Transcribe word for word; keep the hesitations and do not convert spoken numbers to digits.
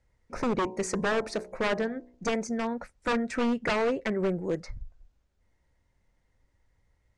included the suburbs of Croydon, Dandenong, Ferntree Gully and Ringwood.